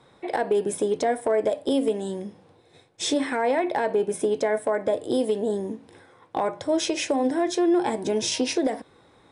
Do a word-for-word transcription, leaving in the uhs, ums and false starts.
A babysitter for the evening. She hired a babysitter for the evening. অর্থ সে সন্ধ্যার জন্য একজন শিশু দেখা